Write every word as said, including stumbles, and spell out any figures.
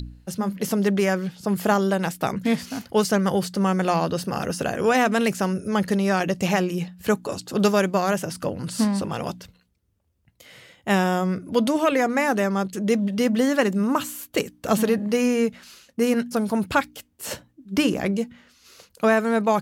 Alltså man, liksom det blev som frallor nästan. Och sen med ost och marmelad och smör och sådär. Och även liksom, man kunde göra det till helgfrukost. Och då var det bara så här scones mm. som man åt. Um, och då håller jag med dig om att det, det blir väldigt mastigt. Alltså mm. det, det, det är en sån kompakt deg. Och även med bak